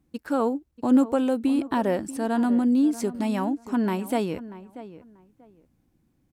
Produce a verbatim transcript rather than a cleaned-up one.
बेखौ अनुपलभि आरो चरणमनि जोबनायाव खननाय जायो।